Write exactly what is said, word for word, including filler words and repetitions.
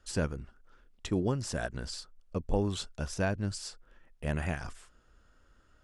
seven. To one sadness, oppose a sadness and a half.